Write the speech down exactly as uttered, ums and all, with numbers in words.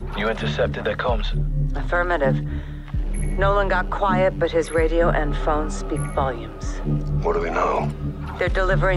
You intercepted their comms? Affirmative. Nolan got quiet, but his radio and phone speak volumes. What do we know? They're delivering